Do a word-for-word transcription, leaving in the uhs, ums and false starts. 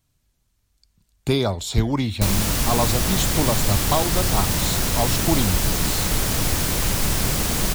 Té el seu origen a les epístoles de Pau de Tars als Corintis.